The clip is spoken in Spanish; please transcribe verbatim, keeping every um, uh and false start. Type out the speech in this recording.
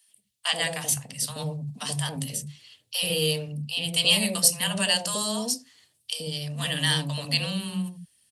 a la casa, que somos bastantes. Eh, y tenía que cocinar para todos. Eh, bueno, nada, como que en un,